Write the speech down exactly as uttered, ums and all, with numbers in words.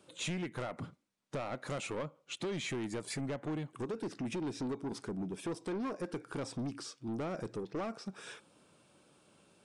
Чили-краб. Так, хорошо. Что еще едят в Сингапуре? Вот это исключительно сингапурское блюдо. Все остальное это как раз микс. Да, это вот лакса.